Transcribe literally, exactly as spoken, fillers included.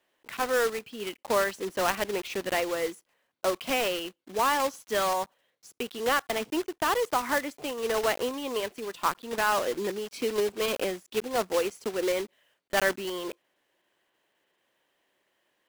cover a repeated course, and so I had to make sure that I was okay while still speaking up. And I think that that is the hardest thing. You know, what Amy and Nancy were talking about in the Me Too movement is giving a voice to women that are being